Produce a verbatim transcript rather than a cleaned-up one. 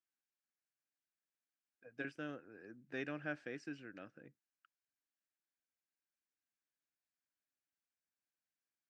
There's no uh, they don't have faces or nothing.